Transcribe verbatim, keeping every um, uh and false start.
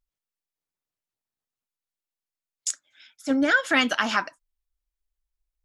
So now, friends, I have